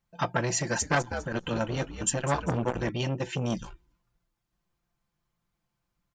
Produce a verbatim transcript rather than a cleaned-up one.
Aparece gastado, pero todavía conserva un borde bien definido.